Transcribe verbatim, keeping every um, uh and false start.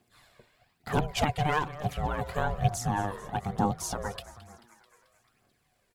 Come check it out if you want to come. It's uh, like adult summer camp.